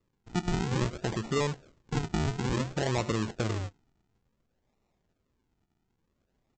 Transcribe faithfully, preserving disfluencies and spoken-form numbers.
Exposición en la prehistoria.